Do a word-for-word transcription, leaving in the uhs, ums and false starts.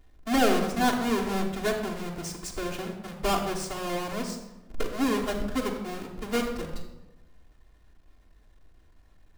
No, it's not you who have directly made this exposure and brought this sorrow on us, but you have critically provoked it.